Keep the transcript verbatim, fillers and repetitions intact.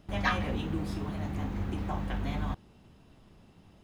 ยังไงเดี๋ยวอีกดูคิวให้แล้วกันติดต่อกลับแน่นอน